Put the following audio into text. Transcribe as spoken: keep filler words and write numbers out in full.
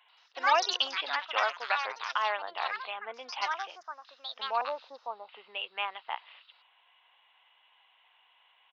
The more the ancient historical records of Ireland are examined and tested, the more their truthfulness is made manifest.